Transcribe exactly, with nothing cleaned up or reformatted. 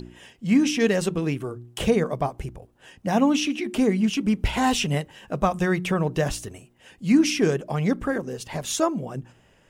You should, as a believer, care about people. Not only should you care, you should be passionate about their eternal destiny. You should, on your prayer list, have someone